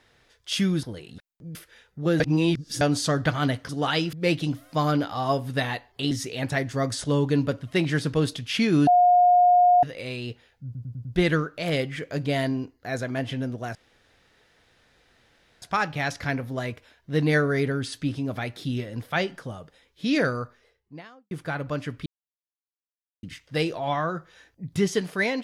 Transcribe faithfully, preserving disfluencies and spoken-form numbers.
choosily was on sardonic life, making fun of that anti-drug slogan, but the things you're supposed to choose with a bitter edge, again, as I mentioned in the last podcast, kind of like the narrator speaking of IKEA and Fight Club. Here, now you've got a bunch of people, they are disenfranchised.